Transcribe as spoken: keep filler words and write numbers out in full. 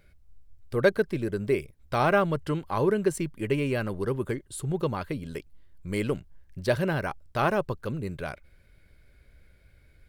தொடக்கத்திலிருந்தே, தாரா மற்றும் அவுரங்கசீப் இடையேயான உறவுகள் சுமூகமாக இல்லை, மேலும் ஜஹநாரா தாரா பக்கம் நின்றார்.